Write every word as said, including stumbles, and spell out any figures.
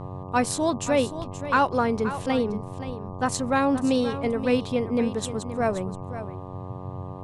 I saw Drake, outlined in flame, that around me in a radiant nimbus was growing.